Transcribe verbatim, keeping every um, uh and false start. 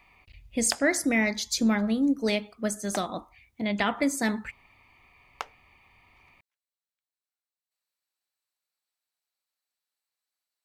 His first marriage to Marlene Glick was dissolved. An adopted son